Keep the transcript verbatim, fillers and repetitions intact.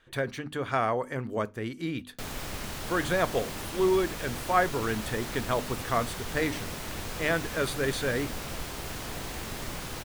attention to how and what they eat. For example, fluid and fiber intake can help with constipation. And, as they say,